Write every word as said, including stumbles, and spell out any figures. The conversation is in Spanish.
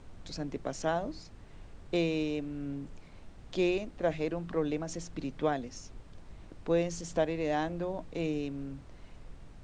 tus antepasados, eh, que trajeron problemas espirituales. Puedes estar heredando eh,